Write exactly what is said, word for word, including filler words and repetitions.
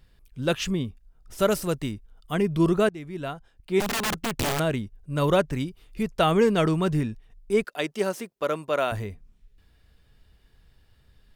लक्ष्मी, सरस्वती आणि दुर्गा देवीला केंद्रवर्ती ठेवणारी नवरात्री ही तामिळनाडूमधील एक ऐतिहासिक परंपरा आहे.